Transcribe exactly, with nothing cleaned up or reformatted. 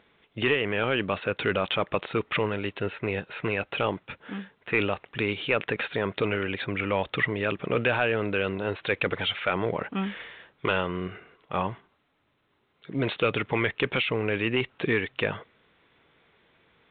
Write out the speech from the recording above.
grej, men jag har ju bara sett hur det har trappats upp från en liten sne, snedtramp mm. till att bli helt extremt, och nu är det liksom rullator som hjälper. Och det här är under en, en sträcka på kanske fem år. Mm. Men ja. Men stöter du på mycket personer i ditt yrke?